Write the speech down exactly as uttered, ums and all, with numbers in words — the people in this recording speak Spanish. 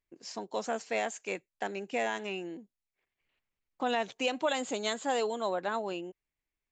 son cosas feas que también quedan en, con la- el tiempo, la enseñanza de uno, ¿verdad? O en